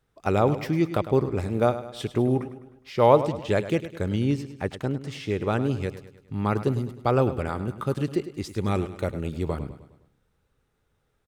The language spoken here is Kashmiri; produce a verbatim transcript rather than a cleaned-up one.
علاوٕ چھُ یہِ کپُر لہنگا، سٹول، شال تہٕ جیکٹ، قمیض، اچکن تہٕ شیروانی ہٮ۪تھ مردن ہٕنٛدۍ پَلو بناونہٕ خٲطرٕ تہِ استعمال کرنہٕ یِوان۔